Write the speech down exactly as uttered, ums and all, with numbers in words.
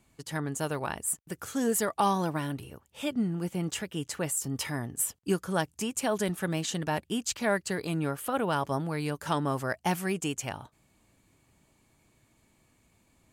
determines otherwise. The clues are all around you, hidden within tricky twists and turns. You'll collect detailed information about each character in your photo album where you'll comb over every detail.